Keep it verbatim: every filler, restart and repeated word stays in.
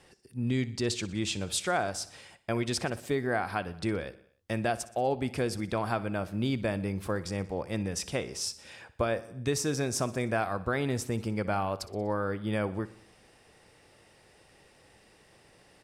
new distribution of stress, and we just kind of figure out how to do it. And that's all because we don't have enough knee bending, for example, in this case. But this isn't something that our brain is thinking about, or, you know, we're